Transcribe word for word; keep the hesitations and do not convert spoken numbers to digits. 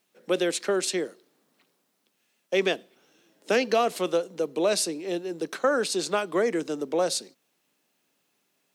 But there's curse here. Amen. Thank God for the, the blessing. And, and the curse is not greater than the blessing.